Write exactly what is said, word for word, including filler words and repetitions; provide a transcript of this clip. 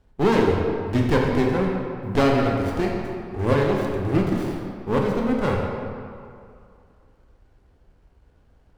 Well, Decapitator, Guardian of the State, Royalist, Brutus, what is the matter?